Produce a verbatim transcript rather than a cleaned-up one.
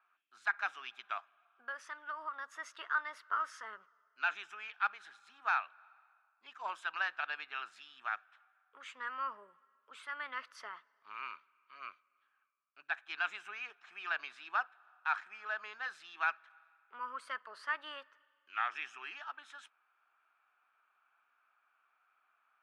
Zakazuji ti to. Byl jsem dlouho na cestě a nespal jsem. Nařizuji, abys zíval. Nikoho jsem léta neviděl zívat. Už nemohu. Už se mi nechce. Hmm, hmm. Tak ti nařizuji chvíle mi zívat a chvíle mi nezívat. Mohu se posadit? Nařizuji, aby ses